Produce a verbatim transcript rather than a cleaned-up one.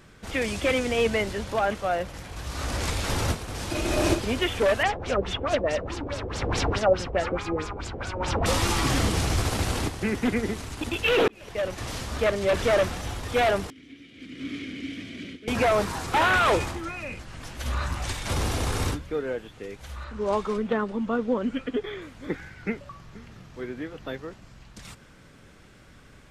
Dude, you can't even aim in, just blind fire. Can you destroy that? Yo, destroy that. How is that with you? Get him. Get him, yo, get him. Get him. Where you going? Ow! Whose kill did I just take? We're all going down one by one. Wait, does he have a sniper?